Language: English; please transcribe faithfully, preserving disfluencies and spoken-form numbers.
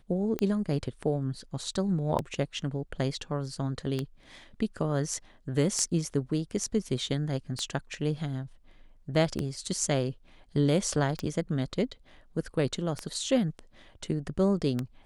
All elongated forms are still more objectionable placed horizontally because this is the weakest position they can structurally have. That is to say, less light is admitted with greater loss of strength to the building